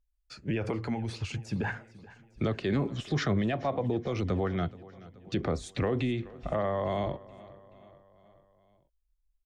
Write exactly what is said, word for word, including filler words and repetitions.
Я только могу слушать тебя. Окей, ну, слушай, у меня папа был тоже довольно, типа, строгий.